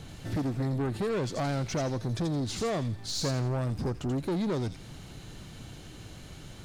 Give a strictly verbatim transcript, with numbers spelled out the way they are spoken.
Peter Greenberg here as Eye on Travel continues from San Juan, Puerto Rico. You know that